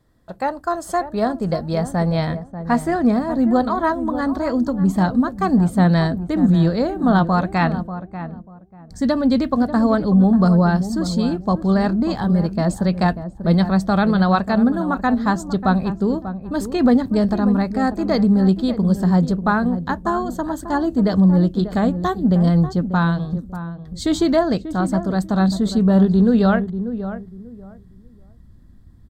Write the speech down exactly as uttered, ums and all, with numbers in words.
Kan konsep yang tidak biasanya. Hasilnya, ribuan orang mengantre untuk bisa makan di sana. Tim V O A melaporkan. Sudah menjadi pengetahuan umum bahwa sushi populer di Amerika Serikat. Banyak restoran menawarkan menu makan khas Jepang itu, meski banyak di antara mereka tidak dimiliki pengusaha Jepang atau sama sekali tidak memiliki kaitan dengan Jepang. Sushi Delic, salah satu restoran sushi baru di New York,